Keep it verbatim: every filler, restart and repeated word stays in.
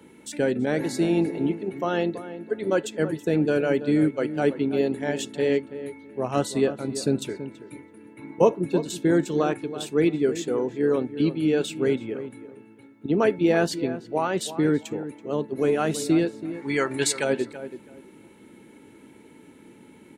Guide magazine, and you can find pretty much everything that I do by typing in hashtag Rahasya Uncensored. Welcome to the Spiritual Activist Radio Show here on B B S Radio. You might be asking, why spiritual? Well, the way I see it, we are misguided.